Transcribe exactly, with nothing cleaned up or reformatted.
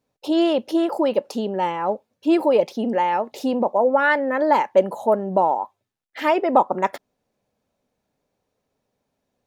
พี่พี่คุยกับทีมแล้วพี่คุยกับทีมแล้วทีมบอกว่าว่านนั่นแหละเป็นคนบอกให้ไปบอกกับนัก